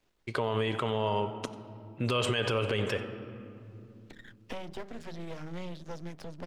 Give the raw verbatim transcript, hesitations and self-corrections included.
y como medir como dos metros veinte. Eh, yo preferiría medir dos metros